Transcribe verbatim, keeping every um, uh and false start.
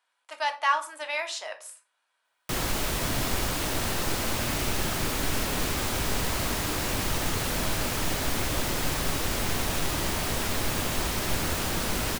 They've got thousands of airships.